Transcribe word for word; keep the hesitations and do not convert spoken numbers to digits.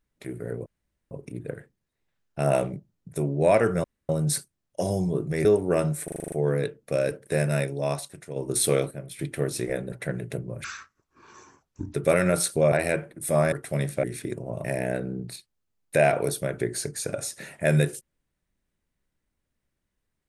do very well either. Um, the watermelons almost made a run for it, but then I lost control of the soil chemistry towards the end. It turned into mush. The butternut squash, I had vine for twenty-five feet long, and that was my big success. And the